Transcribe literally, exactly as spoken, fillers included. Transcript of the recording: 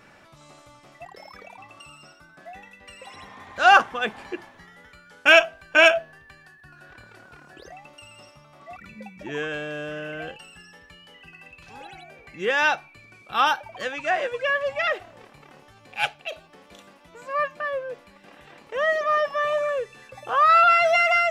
Oh my god! Yeah. Yep. Ah, oh, here we go, here we go, here we go. This is my favorite. This is my favorite. Oh my god,